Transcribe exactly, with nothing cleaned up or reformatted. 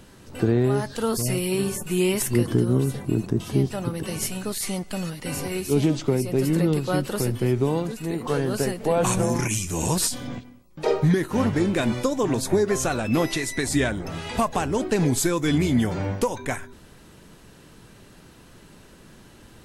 cuatro, seis, diez, catorce, ciento noventa y cinco, ciento noventa y seis, doscientos cuarenta y uno, doscientos cuarenta y dos, mil cuarenta y cuatro. ¿Aburridos? Mejor vengan todos los jueves a la noche especial. Papalote Museo del Niño. Toca.